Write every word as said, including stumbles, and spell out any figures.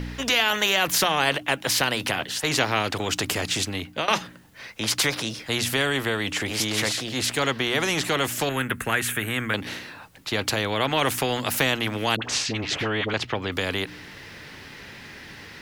down the outside at the Sunny Coast. He's a hard horse to catch, isn't he? Oh, he's tricky. He's very, very tricky. He's, he's tricky. He's got to be, everything's got to fall into place for him. And gee, I'll tell you what, I might have fallen, I found him once in his career, but that's probably about it.